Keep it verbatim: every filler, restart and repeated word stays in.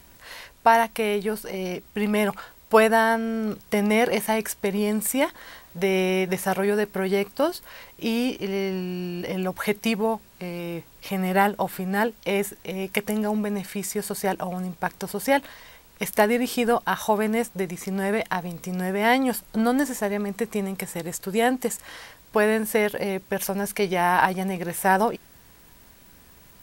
para que ellos eh, primero puedan tener esa experiencia de desarrollo de proyectos y el, el objetivo eh, general o final es eh, que tenga un beneficio social o un impacto social. Está dirigido a jóvenes de diecinueve a veintinueve años, no necesariamente tienen que ser estudiantes, pueden ser eh, personas que ya hayan egresado.